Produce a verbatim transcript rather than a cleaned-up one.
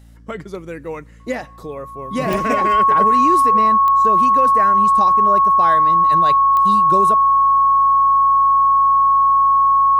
Mike is over there going, yeah, chloroform. Yeah, yeah. I would have used it, man. So he goes down, he's talking to like the fireman, and like he goes up